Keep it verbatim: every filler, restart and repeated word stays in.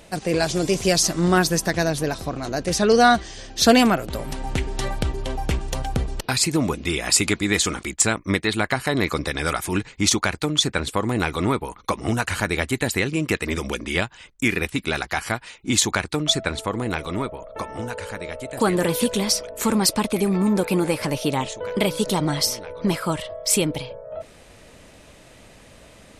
Las noticias más destacadas de la jornada. Te saluda Sonia Maroto. Ha sido un buen día, así que pides una pizza, metes la caja en el contenedor azul y su cartón se transforma en algo nuevo, como una caja de galletas de alguien que ha tenido un buen día, y recicla la caja y su cartón se transforma en algo nuevo, como una caja de galletas. Cuando reciclas, formas parte de un mundo que no deja de girar. Recicla más, mejor, siempre.